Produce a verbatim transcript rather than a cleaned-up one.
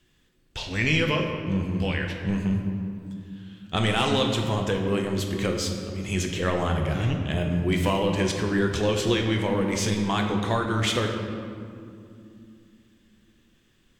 plenty of other mm-hmm. players. Mm-hmm. I mean, I love Javonte Williams because, I mean, he's a Carolina guy, mm-hmm. and we followed his career closely. We've already seen Michael Carter start